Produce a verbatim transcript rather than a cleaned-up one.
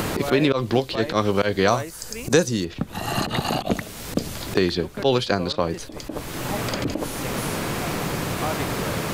Ik weet niet welk blokje ik kan gebruiken, ja. Dit hier. Deze, polished andesite.